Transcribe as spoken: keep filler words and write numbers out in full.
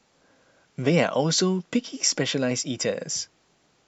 they are also picky specialised eaters